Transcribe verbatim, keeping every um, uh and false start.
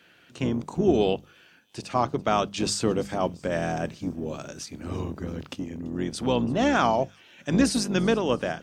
It became cool to talk about just sort of how bad he was. You know, oh, God, Keanu Reeves. Well, now, and this was in the middle of that.